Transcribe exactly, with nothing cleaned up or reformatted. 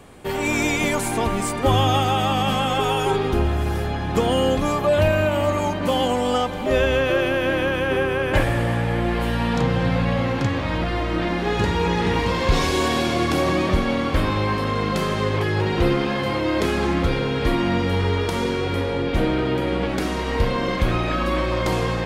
Son histoire dans le verre ou dans la pierre.